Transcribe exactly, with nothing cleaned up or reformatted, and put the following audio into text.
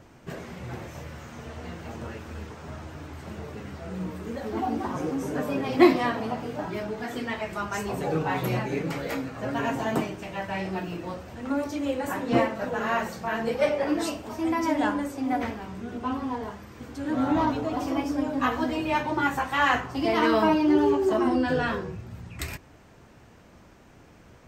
Kasi na yun niya, ya bukasin na kahit papanis sa papaya. Sa taas anay, tsaka tayo malibot. Ang mga chinelas. Ayan, sa taas. Sinda na lang, sinda na lang. Bango na lang. Ako din niya ako masakat. Sige na, ako kaya na lang magsakat. Samo na lang.